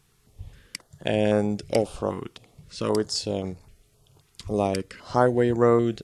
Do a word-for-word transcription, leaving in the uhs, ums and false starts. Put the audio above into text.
and off-road. So it's um, like highway road